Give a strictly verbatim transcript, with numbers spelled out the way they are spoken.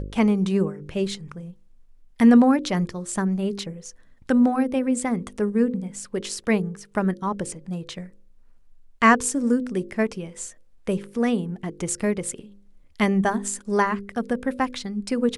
can endure patiently, and the more gentle some natures, the more they resent the rudeness which springs from an opposite nature. Absolutely courteous, they flame at discourtesy, and thus lack of the perfection to which